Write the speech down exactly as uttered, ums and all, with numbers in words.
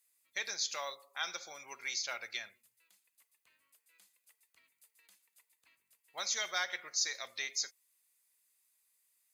Hit install and the phone would restart again. Once you are back, it would say update successful.